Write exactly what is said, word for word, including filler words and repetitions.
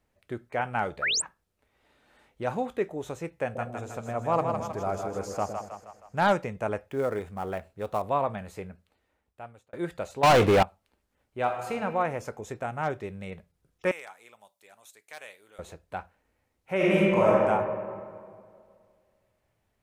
tykkään näytellä. Ja huhtikuussa sitten tämmöisessä meidän valmennustilaisuudessa näytin tälle työryhmälle, jota valmensin, tämmöistä yhtä slaidia. Ja siinä vaiheessa, kun sitä näytin, niin Tea ilmoitti ja nosti käden ylös, että hei Mikko, että